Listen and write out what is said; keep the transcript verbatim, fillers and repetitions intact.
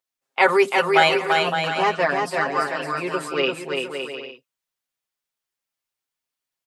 everything, everything might, might together, together, together, together beautifully. beautifully.